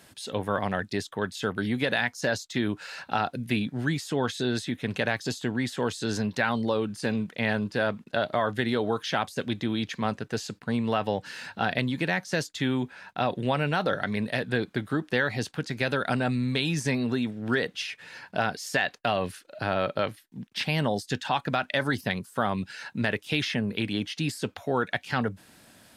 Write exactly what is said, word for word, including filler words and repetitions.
over on our Discord server. You get access to uh, the resources. You can get access to resources and downloads and and uh, uh, our video workshops that we do each month at the Supreme level. Uh, and you get access to uh, one another. I mean, the, the group there has put together an amazingly rich uh, set of, uh, of channels to talk about everything from medication, A D H D support, accountability,